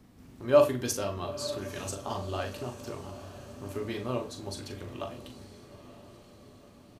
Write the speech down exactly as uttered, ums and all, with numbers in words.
Om jag fick bestämma så skulle det finnas en unlike-knapp till de här. Men för att vinna dem så måste du trycka på like.